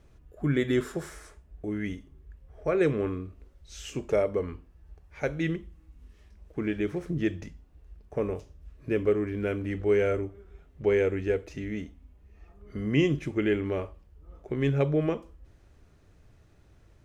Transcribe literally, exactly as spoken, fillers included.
kulle ɗe fof o wi hole mon sukaɓam haɓɓimi. kulle ɗe fof jeddi kono nde mbarudi namdi boyaru boyaru jabti wi min cukalel ma komin haɓɓuma.